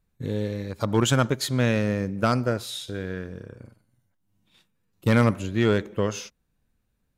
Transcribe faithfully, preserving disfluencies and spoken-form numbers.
Ε, θα μπορούσε να παίξει με Ντάντας ε, και έναν από τους δύο εκτός.